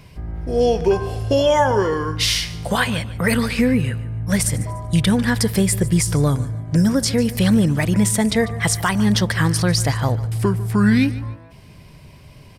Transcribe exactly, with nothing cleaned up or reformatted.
Oh, the horror! Shh! Quiet, or it'll hear you. Listen, you don't have to face the beast alone. The Military Family and Readiness Center has financial counselors to help. For free?